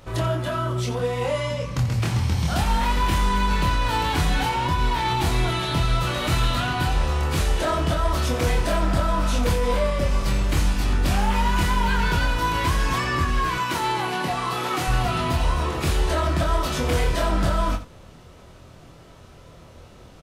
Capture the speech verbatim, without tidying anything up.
Don't, don't you wait. Don't, don't you wait. Don't, don't you wait. Don't, don't you wait. Don't, don't.